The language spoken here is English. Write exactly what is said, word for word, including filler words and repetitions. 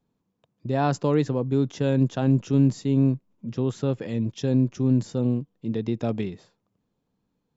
there are stories about Bill Chen Chan Chun Sing Joseph and Chen Sucheng in the database